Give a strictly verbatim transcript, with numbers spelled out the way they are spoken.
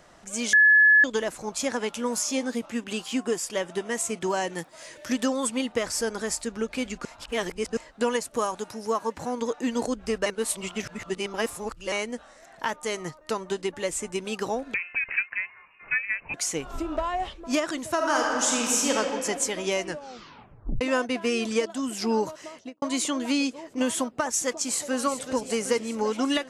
Exigé de la frontière avec l'ancienne République yougoslave de Macédoine. Plus de onze mille personnes restent bloquées du côté dans l'espoir de pouvoir reprendre une route des Balkans. Athènes tente de déplacer des migrants. Hier, une femme a accouché ici, raconte cette Syrienne. Elle a eu un bébé il y a douze jours. Les conditions de vie ne sont pas satisfaisantes pour des animaux. Nous ne